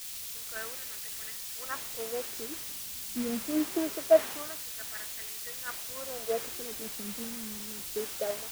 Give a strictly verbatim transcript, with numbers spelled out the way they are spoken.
cinco euros, no te pones una C D aquí. Y es un súper chulo, chica, para salir de un apuro, un día que se le presenta una cita, una